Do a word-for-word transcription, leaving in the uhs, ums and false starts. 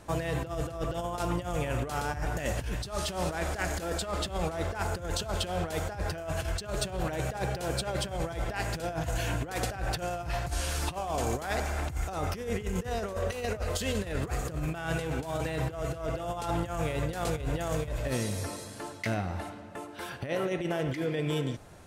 Don't, don't, don't, I'm young and right. Hey, chok chong right doctor, chok chong right doctor, chok chong right doctor, chok chong right doctor, chok chong right doctor, right doctor. Alright, 어, 그린 대로 이뤄지네. Right, the money 원해. 더, 더, 더, I'm young and young and young and. Hey, 아, 헬레비 난 유명인이.